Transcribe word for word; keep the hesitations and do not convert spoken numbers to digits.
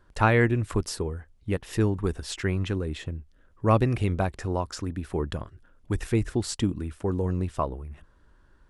Tired and footsore, yet filled with a strange elation, Robin came back to Locksley before dawn, with faithful Stuteley forlornly following him.